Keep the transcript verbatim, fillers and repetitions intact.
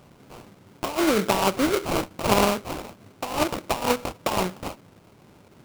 Anybody could talk.